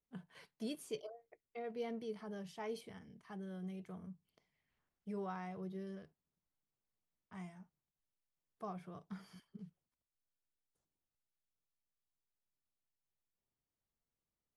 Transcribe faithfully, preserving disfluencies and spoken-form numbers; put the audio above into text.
比起 Air Airbnb 它的筛选，它的那种 U I，我觉得，哎呀，不好说。